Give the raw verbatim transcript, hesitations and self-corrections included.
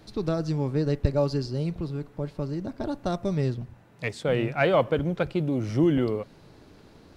estudar, desenvolver, daí pegar os exemplos, ver o que pode fazer e dar cara a tapa mesmo. É isso aí. Aí, ó, pergunta aqui do Júlio.